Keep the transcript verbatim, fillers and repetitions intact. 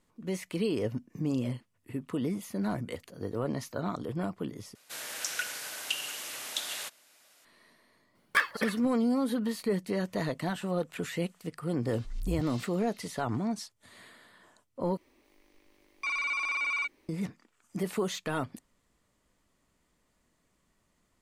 beskrev mer hur polisen arbetade. Det var nästan aldrig några poliser. Så småningom så beslöt vi att det här kanske var ett projekt vi kunde genomföra tillsammans. Och i det första